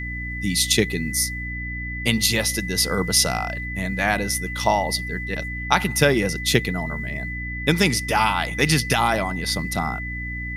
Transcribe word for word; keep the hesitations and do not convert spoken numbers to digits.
these chickens ingested this herbicide, and that is the cause of their death. I can tell you as a chicken owner, man, them things die. They just die on you sometimes.